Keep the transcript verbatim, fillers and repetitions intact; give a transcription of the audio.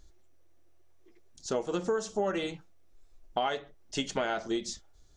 So for the first forty, I teach my athletes